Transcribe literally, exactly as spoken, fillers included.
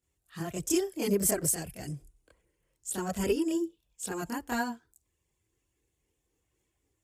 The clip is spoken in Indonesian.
Hal kecil yang dibesar-besarkan. Selamat hari ini, selamat Natal.